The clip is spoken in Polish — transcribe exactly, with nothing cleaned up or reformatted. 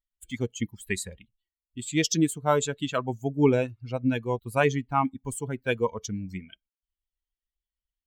wszystkich odcinków z tej serii. Jeśli jeszcze nie słuchałeś jakiejś albo w ogóle żadnego, to zajrzyj tam i posłuchaj tego, o czym mówimy.